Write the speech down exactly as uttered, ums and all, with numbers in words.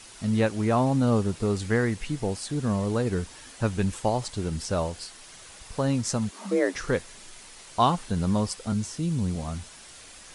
And yet we all know that those very people, sooner or later, have been false to themselves, playing some queer trick, often the most unseemly one.